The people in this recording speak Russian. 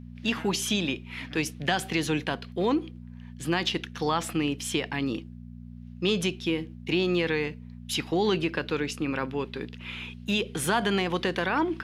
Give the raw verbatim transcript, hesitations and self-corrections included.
их усилий. То есть даст результат он, значит классные все они. Медики, тренеры, психологи, которые с ним работают. И заданная вот эта рамка,